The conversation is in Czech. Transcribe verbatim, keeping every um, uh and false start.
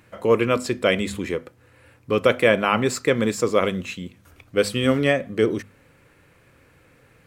a koordinaci tajných služeb. Byl také náměstkem ministra zahraničí. Ve sněmovně byl už